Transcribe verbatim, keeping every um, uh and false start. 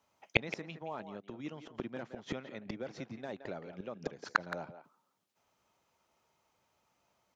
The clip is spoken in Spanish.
En ese mismo año tuvieron su primera función en Diversity Nightclub en Londres, Canadá.